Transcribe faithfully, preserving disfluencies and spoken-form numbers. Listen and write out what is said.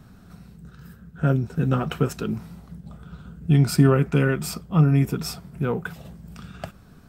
had it not twisted. You can see right there, it's underneath its yoke.